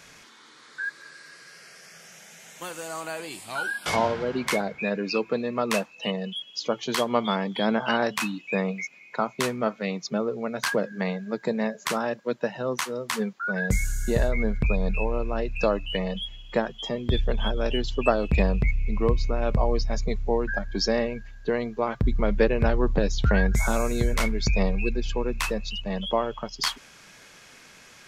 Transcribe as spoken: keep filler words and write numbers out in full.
Already got netters open in my left hand. Structures on my mind, gonna I D things. Coffee in my veins, smell it when I sweat, man. Looking at slide, what the hell's a lymph gland? Yeah, a lymph gland, or a light dark band. Got ten different highlighters for biochem. In Groves Lab, always asking for Doctor Zhang. During block week, my bed and I were best friends. I don't even understand, with a short attention span, a bar across the street.